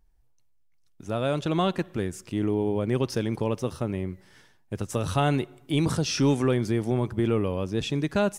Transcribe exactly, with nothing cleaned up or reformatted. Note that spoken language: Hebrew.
זה הרעיון של המרקט פלייס, כאילו אני רוצה למכור לצרכנים, את הצרכן, אם חשוב לו אם זה יבוא מקביל או לא, אז יש אינדיקציה.